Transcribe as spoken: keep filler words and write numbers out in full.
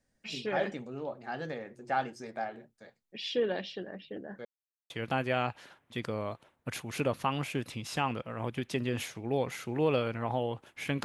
你还是顶不住，你还是得在家里自己带着。对，是的，是的，是的。其实大家这个处事的方式挺像的，然后就渐渐熟络，熟络了，然后深。